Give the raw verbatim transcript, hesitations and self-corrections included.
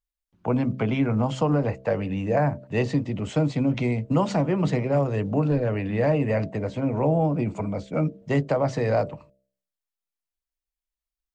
pone en peligro no solo la estabilidad de esa institución, sino que no sabemos el grado de vulnerabilidad y de alteración y robo de información de esta base de datos.